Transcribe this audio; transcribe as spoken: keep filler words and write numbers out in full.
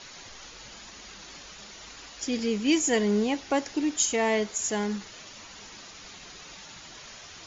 Телевизор не подключается.